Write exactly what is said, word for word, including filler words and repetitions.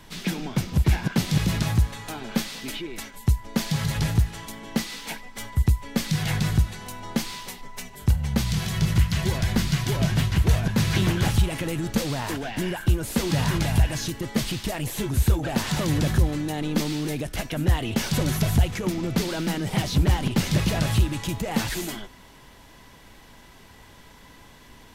Come on, ha, uh, you hear?開かれるドア、未来の空探してた光すぐそば。ほらこんなにも胸が高まり、そうした最高のドラマの始まりだから響き出す